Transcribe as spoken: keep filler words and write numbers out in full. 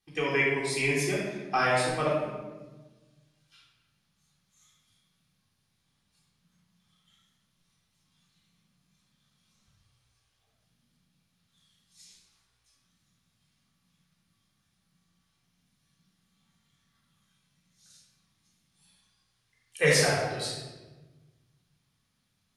Então, dei consciência a eso para... Exacto, sí.